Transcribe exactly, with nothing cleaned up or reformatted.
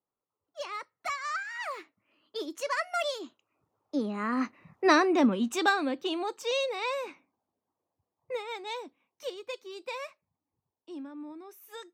ったー、一番乗り。いやー、なんでも一番は気持ちいいね。ねえねえ、聞いて聞いて。今ものすっ